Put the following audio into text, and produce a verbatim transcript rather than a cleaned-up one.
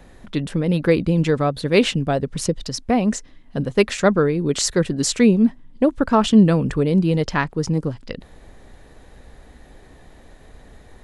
From any great danger of observation by the precipitous banks and the thick shrubbery which skirted the stream, no precaution known to an Indian attack was neglected.